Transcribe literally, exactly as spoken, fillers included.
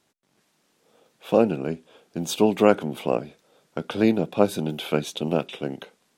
Finally, install Dragonfly, a cleaner Python interface to NatLink.